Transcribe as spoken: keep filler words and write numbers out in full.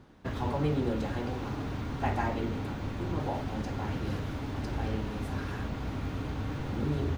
เขาก็ไม่มีเงินจะให้พวกเราแต่กลายเป็นเพิ่งมาบอกตอนจะไปเดือนจะไปเมษาไม่มี